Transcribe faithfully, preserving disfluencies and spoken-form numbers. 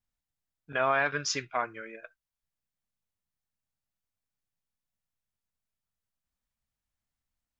No, I haven't seen Ponyo yet.